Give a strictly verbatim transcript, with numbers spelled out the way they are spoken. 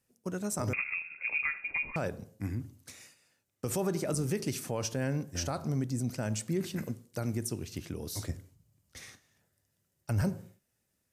oder das andere entscheiden. Mhm. Bevor wir dich also wirklich vorstellen, ja. starten wir mit diesem kleinen Spielchen und dann geht's so richtig los. Okay. Anhand